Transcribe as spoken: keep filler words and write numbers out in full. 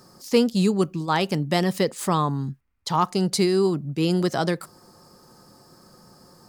think you would like and benefit from talking to, being with other